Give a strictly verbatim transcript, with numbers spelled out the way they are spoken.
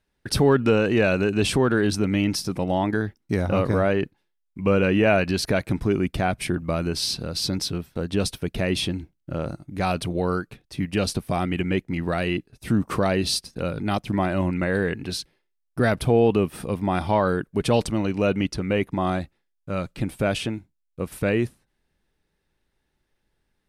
toward the yeah the, the shorter is the mains to the longer. Yeah, okay. uh, right. But uh, yeah, I just got completely captured by this uh, sense of uh, justification, uh, God's work to justify me, to make me right through Christ, uh, not through my own merit, and just grabbed hold of, of my heart, which ultimately led me to make my uh, confession of faith.